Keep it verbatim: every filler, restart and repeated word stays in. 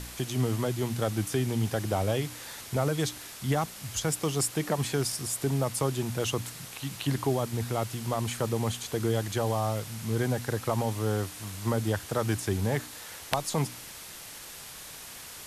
siedzimy w medium tradycyjnym i tak dalej. No ale wiesz, ja przez to, że stykam się z, z tym na co dzień też od ki- kilku ładnych lat i mam świadomość tego, jak działa rynek reklamowy w, w mediach tradycyjnych, patrząc